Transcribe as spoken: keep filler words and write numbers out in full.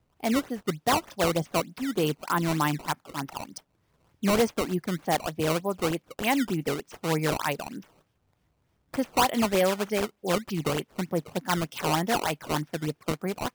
And this is the best way to set due dates on your MindTap content. Notice that you can set available dates and due dates for your items. To set an available date or due date, simply click on the calendar icon for the appropriate